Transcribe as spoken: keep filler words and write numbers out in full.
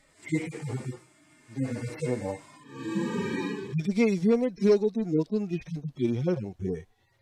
এদিকে ইভিএমের ধীরগতির নতুন দৃষ্টান্ত তৈরি হয় রংপুরে।